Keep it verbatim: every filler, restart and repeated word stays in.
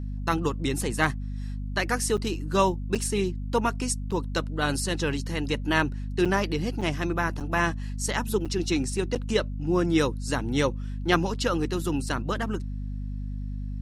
tăng đột biến xảy ra. Tại các siêu thị Go, Bixi, Topmarket thuộc tập đoàn Central Retail Việt Nam, từ nay đến hết ngày hai mươi ba tháng ba sẽ áp dụng chương trình siêu tiết kiệm mua nhiều, giảm nhiều nhằm hỗ trợ người tiêu dùng giảm bớt áp lực